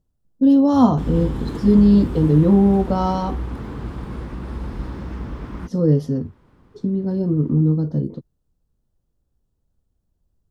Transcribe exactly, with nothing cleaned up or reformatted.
それは、えっと、普通に、あの、洋画、そうです。君が読む物語と。